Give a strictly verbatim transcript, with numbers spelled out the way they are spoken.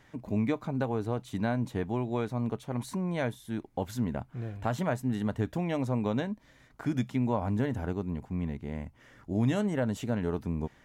공격한다고 해서 지난 재보궐선거처럼 승리할 수 없습니다. 네. 다시 말씀드리지만 대통령 선거는 그 느낌과 완전히 다르거든요. 국민에게. 오 년이라는 시간을 열어둔 거.